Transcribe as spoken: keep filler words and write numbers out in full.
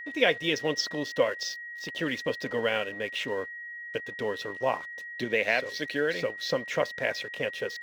think the idea is once school starts, security's supposed to go around and make sure that the doors are locked. Do they have so, security? So some trespasser can't just